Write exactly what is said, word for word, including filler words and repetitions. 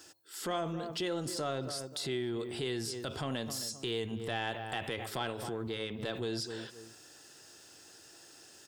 From Jalen Suggs to his opponents in that epic Final Four game that was